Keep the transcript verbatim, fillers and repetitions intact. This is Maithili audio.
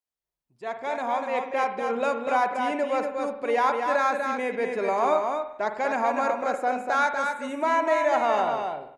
जखन हम एकटा दुर्लभ प्राचीन वस्तु पर्याप्त राशि में बेचलहुँ तखन हमर प्रशंसाक सीमा नहि रहल।